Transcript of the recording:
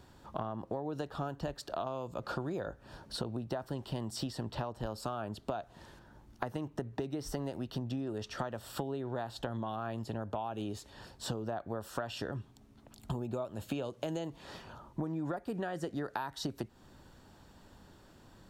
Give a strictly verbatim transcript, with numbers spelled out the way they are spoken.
Um, or with the context of a career. So we definitely can see some telltale signs. But I think the biggest thing that we can do is try to fully rest our minds and our bodies so that we're fresher when we go out in the field. And then when you recognize that you're actually fatigued,